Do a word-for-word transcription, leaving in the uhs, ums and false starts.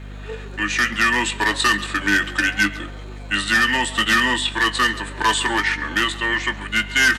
Но еще девяносто процентов имеют кредиты. Из девяноста девяносто процентов просрочено. Вместо того, чтобы в детей